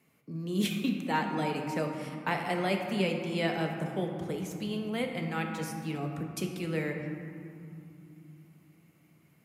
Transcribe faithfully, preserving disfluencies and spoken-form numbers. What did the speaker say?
need that lighting. So I, I like the idea of the whole place being lit and not just, you know, a particular